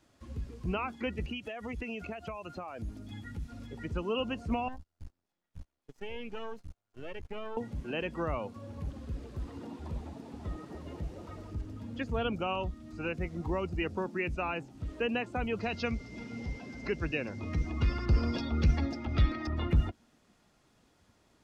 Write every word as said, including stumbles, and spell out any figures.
Not good to keep everything you catch all the time. If it's a little bit small, the saying goes, let it go, let it grow. Just let them go so that they can grow to the appropriate size. Then next time you'll catch them, it's good for dinner.